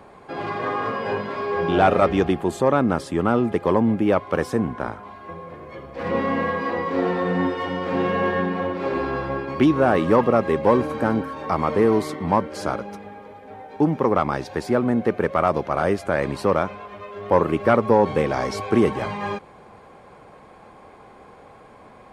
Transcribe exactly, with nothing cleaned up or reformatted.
La Radiodifusora Nacional de Colombia presenta Vida y obra de Wolfgang Amadeus Mozart, un programa especialmente preparado para esta emisora por Ricardo de la Espriella.